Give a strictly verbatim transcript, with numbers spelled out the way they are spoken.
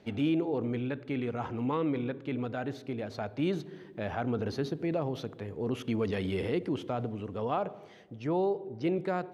दीन और मिल्लत के लिए रहनुमा, मिल्लत के मदारिस के लिए असातीज़ हर मदरसे से पैदा हो सकते हैं। और उसकी वजह यह है कि उस्ताद बुज़ुर्गवार जो जिनका